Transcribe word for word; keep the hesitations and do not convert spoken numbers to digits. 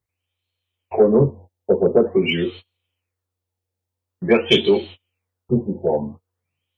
Chronos, contre quatre yeux. Versetto, cruciforme.